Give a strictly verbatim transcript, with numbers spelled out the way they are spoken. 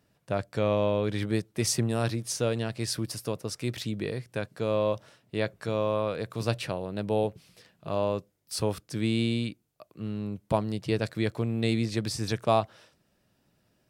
tak uh, když by ty si měla říct uh, nějaký svůj cestovatelský příběh, tak uh, jak uh, jako začal, nebo uh, co v tvý um, paměti je takový jako nejvíc, že by si řekla,